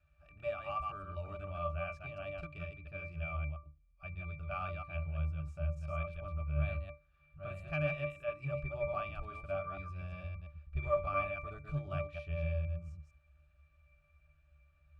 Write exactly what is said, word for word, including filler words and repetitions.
made an offer lower than what I was asking, and I took it because, you know, I knew what the value kind of was in a sense, so I just went with it. Right, yeah. But it's kind of, it's, uh, you know, people are buying toys for that reason. People are buying it for their collections.